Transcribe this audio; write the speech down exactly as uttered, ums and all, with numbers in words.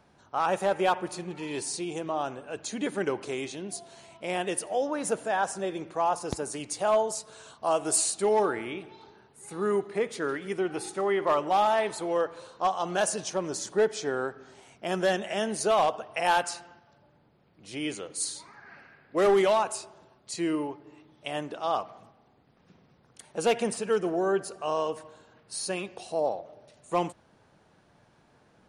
I've had the opportunity to see him on uh, two different occasions, and it's always a fascinating process as he tells uh, the story through picture, either the story of our lives or a, a message from the Scripture, and then ends up at Jesus, where we ought to end up. As I consider the words of Saint Paul from